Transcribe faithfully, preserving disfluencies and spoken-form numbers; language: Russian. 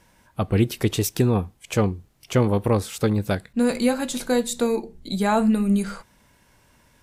А политика — часть кино. В чем? В чем вопрос? Что не так? Ну, я хочу сказать, что явно у них